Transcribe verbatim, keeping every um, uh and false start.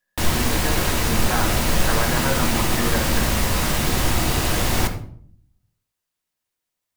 Treballant en el motllures.